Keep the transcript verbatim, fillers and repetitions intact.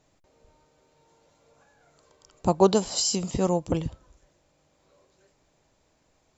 погода в симферополе